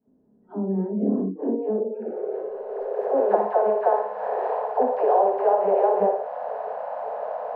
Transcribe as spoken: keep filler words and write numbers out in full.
Oppi alt, ja, det, ja, det.